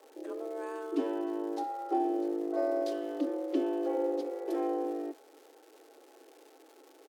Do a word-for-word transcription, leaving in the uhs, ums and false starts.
come around.